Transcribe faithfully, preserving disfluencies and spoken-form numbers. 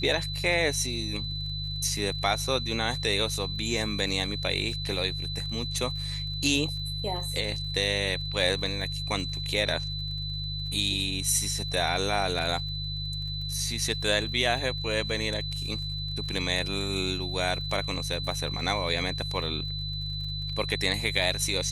Vieras que si, si de paso de una vez te digo, sos bienvenida a mi país, que lo disfrutes mucho y Yes. este puedes venir aquí cuando tú quieras. Y si se te da la, la, la- si se te da el viaje, puedes venir aquí. Tu primer lugar para conocer va a ser Managua, obviamente por el, porque tienes que caer sí o sí